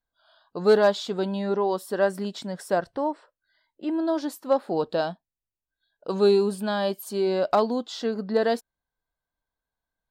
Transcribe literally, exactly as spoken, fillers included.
выращиванию роз различных сортов и множество фото. Вы узнаете о лучших для растений